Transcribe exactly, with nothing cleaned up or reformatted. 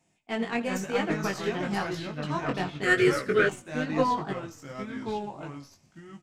And I guess and the I other guess question I have is, talk about that. That is correct. Google, Google, Google,